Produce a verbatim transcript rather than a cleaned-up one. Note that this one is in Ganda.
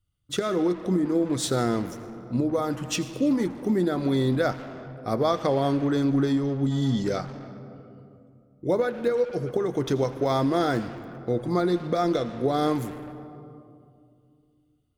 Omukyala ow'ekkumi n'omusanvu mu bantu kikumi kkumi na mwenda abaakawangula engule y'obuyiiya. Wabaddewo okukolokotebwa kw'amaanyi okumala ebbanga ggwanvu